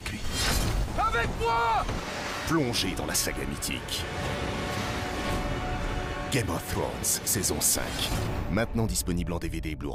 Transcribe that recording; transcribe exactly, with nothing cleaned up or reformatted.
Avec moi! Plongez dans la saga mythique. Game of Thrones, saison cinq. Maintenant disponible en D V D et Blu-ray.